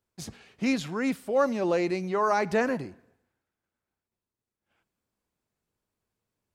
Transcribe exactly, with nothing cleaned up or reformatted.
He's reformulating your identity.